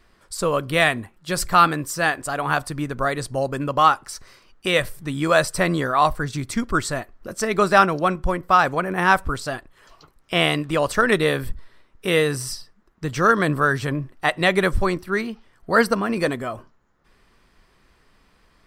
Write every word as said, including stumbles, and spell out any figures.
So again, just common sense. I don't have to be the brightest bulb in the box. If the U S ten-year offers you two percent, let's say it goes down to one point five, one point five percent, and the alternative is the German version at negative zero point three, where's the money going to go?